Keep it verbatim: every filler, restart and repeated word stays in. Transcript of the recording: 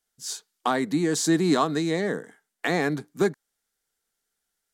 Idea City on the Air, and the